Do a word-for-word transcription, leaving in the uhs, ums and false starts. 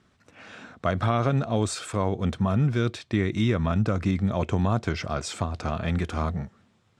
Bei Paaren aus Frau und Mann wird der Ehemann dagegen automatisch als Vater eingetragen.